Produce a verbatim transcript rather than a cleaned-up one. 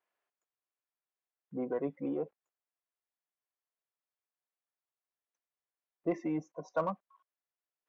Be very clear. This is the stomach.